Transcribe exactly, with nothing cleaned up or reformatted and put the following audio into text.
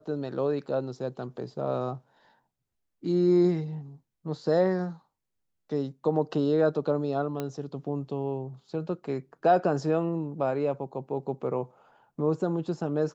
melódicas, no sea tan pesada. Y no sé, que como que llega a tocar mi alma en cierto punto. Cierto que cada canción varía poco a poco, pero me gusta mucho esa mezcla